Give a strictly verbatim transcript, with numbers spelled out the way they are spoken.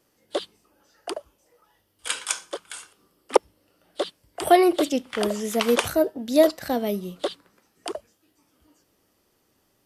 Prenez une petite pause, vous avez bien travaillé.